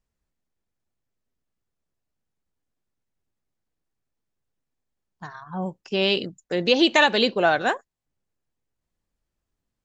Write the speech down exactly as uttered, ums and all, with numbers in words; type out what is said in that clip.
Ah, ok. Es viejita la película, ¿verdad?